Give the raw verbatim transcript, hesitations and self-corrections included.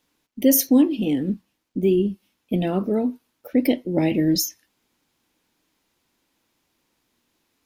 This won him the inaugural Cricket Writers'